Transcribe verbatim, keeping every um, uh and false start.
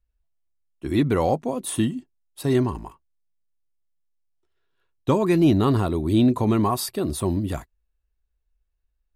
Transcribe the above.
Du är bra på att sy, säger mamma. Dagen innan Halloween kommer masken som Jack